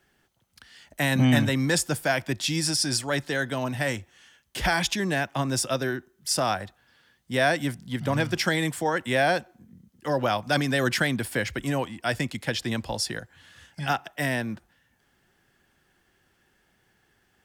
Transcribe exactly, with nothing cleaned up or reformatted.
And mm. and they miss the fact that Jesus is right there going, hey, cast your net on this other side. Yeah, you've, you don't mm. have the training for it yet. Or, well, I mean, they were trained to fish, but, you know, I think you catch the impulse here. Yeah. Uh, and